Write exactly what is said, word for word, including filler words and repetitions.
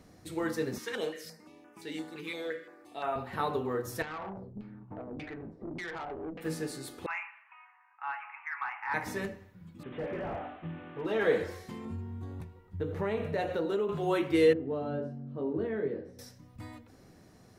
these words in a sentence so you can hear um, how the words sound. Uh, you can hear how emphasis is placed. Uh, you can hear my accent. So check it out. Hilarious. The prank that the little boy did was hilarious.